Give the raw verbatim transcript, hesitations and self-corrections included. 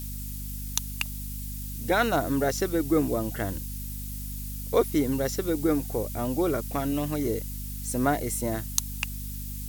Ghana Mbrasebegwem wankran. Ofi Mbrasebegwem ko Angola kwan no ho ye sema esia.